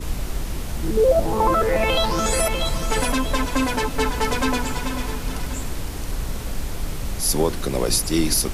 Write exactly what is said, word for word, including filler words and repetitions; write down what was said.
Сводка новостей с